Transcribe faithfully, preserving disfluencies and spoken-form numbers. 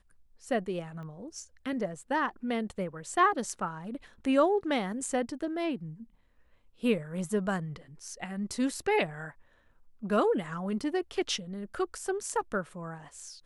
said the animals, and as that meant they were satisfied, the old man said to the maiden, "Here is abundance, and to spare. Go now into the kitchen and cook some supper for us.